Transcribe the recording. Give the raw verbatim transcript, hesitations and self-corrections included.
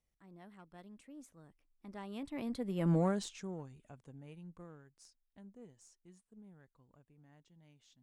I know how budding trees look, and I enter into the amorous joy of the mating birds, and this is the miracle of imagination.